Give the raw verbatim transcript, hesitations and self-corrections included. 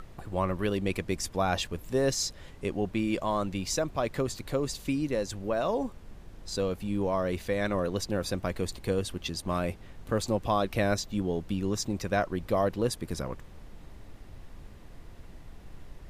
We want to really make a big splash with this. It will be on the Senpai Coast to Coast feed as well. So if you are a fan or a listener of Senpai Coast to Coast, which is my personal podcast, you will be listening to that regardless, because I would